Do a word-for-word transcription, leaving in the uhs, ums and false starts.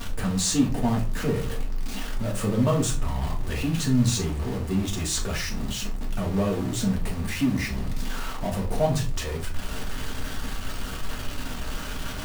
can see quite clearly that for the most part the heat and zeal of these discussions arose in a confusion of a quantitative